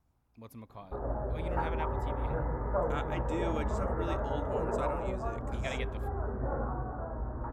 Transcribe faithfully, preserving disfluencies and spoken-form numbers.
whatchamacallit? Oh, you don't have an Apple T V, huh? Uh, I do. I just have a really old one, so I don't use it. You gotta get the